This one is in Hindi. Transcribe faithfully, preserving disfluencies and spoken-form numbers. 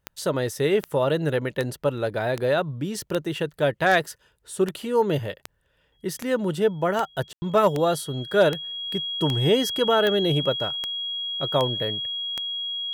समय से फ़ॉरेन रेमिटेंस पर लगाया गया बीस प्रतिशत का टैक्स सुर्खियों में है, इसलिए मुझे बड़ा अचम्भा हुआ सुनकर कि तुम्हें इसके बारे में नहीं पता। अकाउंटेंट